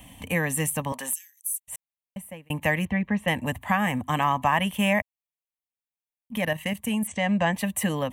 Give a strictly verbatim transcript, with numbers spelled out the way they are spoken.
irresistible desserts. Saving thirty-three percent with Prime on all body care. Get a fifteen stem bunch of tulips